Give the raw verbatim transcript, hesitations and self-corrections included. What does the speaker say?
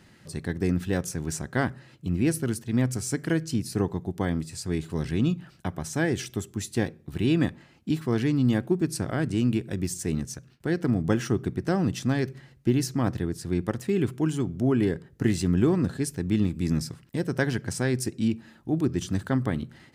Когда инфляция высока, инвесторы стремятся сократить срок окупаемости своих вложений, опасаясь, что спустя время их вложения не окупятся, а деньги обесценятся. Поэтому большой капитал начинает пересматривать свои портфели в пользу более приземленных и стабильных бизнесов. Это также касается и убыточных компаний.